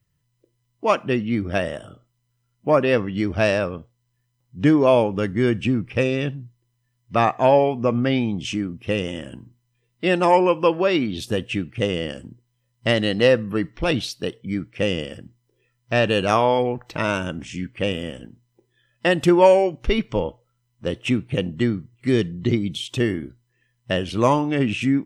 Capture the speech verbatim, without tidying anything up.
What do you have? Whatever you have, do all the good you can, by all the means you can, in all of the ways that you can, and in every place that you can, and at all times you can, and to all people that you can do good deeds to, as long as you